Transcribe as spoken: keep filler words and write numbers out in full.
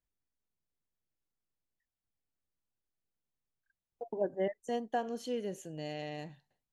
方が全然楽しいですね。